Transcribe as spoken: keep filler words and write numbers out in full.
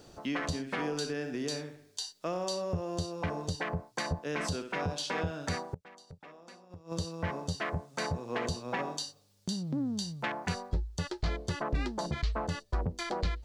You can feel it in the air. Oh, it's a passion. Oh, oh, oh.